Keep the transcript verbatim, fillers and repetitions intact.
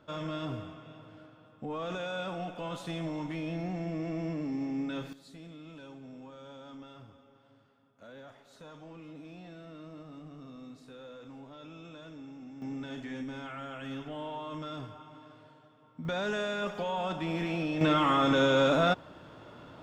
ولا أقسم بالنفس اللوامة أيحسب الإنسان أن لن نجمع عظامه بلى قادرين على